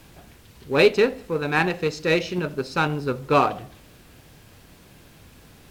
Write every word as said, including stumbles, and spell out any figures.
waiteth for the manifestation of the sons of God.